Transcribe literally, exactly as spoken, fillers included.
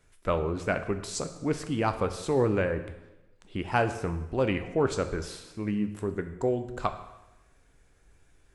Fellows that would suck whiskey off a sore leg. He has some bloody horse up his sleeve for the gold cup.